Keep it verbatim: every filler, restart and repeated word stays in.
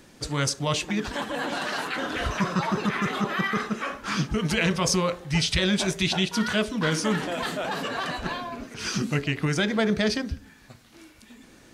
wo er Squash spielt. Und einfach so, die Challenge ist, dich nicht zu treffen, weißt du? Okay, cool. Seid ihr bei dem Pärchen?